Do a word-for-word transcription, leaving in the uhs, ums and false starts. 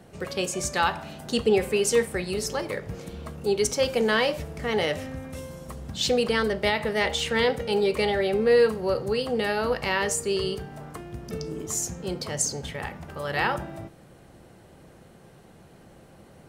Bertese stock, keep in your freezer for use later. You just take a knife, kind of shimmy down the back of that shrimp, and you're going to remove what we know as the yes, intestine tract. Pull it out.